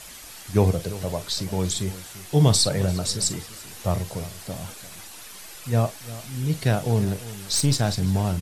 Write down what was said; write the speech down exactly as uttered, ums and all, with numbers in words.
johdatettavaksi voisi omassa elämässäsi tarkoittaa? Ja mikä on sisäisen maailman